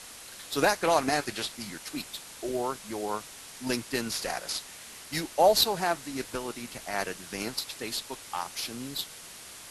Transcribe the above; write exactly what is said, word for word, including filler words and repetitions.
So that could automatically just be your tweet or your LinkedIn status. You also have the ability to add advanced Facebook options